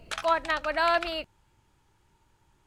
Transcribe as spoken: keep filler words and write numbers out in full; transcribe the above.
กดหนักกว่าเดิมอีก